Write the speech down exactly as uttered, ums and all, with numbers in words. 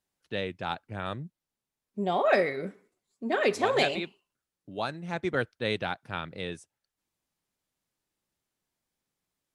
birthday dot com? No. No, tell one me. Happy, one happy birthday dot com is